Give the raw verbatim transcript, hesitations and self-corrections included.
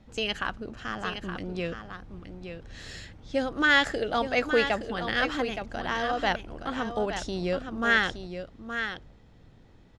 จริงค่ะคือภาระมันเยอะภาระมันเยอะเยอะมากคือลองไปคุยกับหัวหน้าแผนกก็ได้ว่าแบบต้องทำ โอ ที เยอะมากเยอะมาก